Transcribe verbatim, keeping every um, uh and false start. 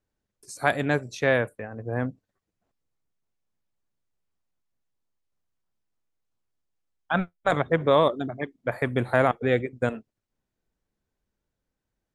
تستحق انها تتشاف يعني، فاهم؟ انا بحب اه انا بحب بحب الحياه العمليه جدا.